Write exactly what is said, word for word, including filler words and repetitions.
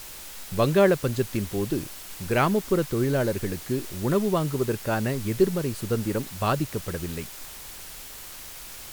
வங்காள பஞ்சத்தின் போது கிராமப்புற தொழிலாளர்களுக்கு உணவு வாங்குவதற்கான எதிர்மறை சுதந்திரம் பாதிக்கப்படவில்லை.